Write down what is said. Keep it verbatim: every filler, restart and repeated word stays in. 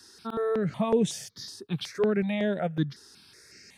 host extraordinaire of the